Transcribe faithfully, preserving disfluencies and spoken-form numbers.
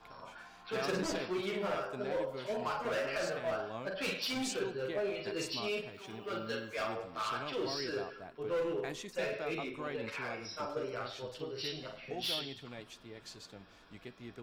所以整个福音呢，我从马太来看的话，它最精准的关于这个基督论的表达，就是不多路在腓立比的凯撒和亚所做的信仰诠释。